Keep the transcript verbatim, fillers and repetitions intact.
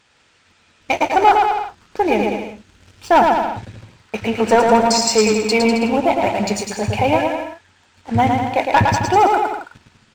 Emma, brilliant. So, if people don't want to do anything with it, they can just click here and then get back to the blog.